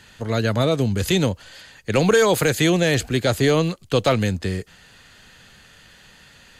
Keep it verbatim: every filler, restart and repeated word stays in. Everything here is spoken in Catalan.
por la llamada de un vecino. El hombre ofreció una explicación totalmente